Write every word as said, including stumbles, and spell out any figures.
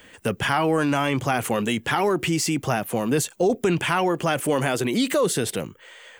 The Power nine platform, the Power P C platform, this open Power platform has an ecosystem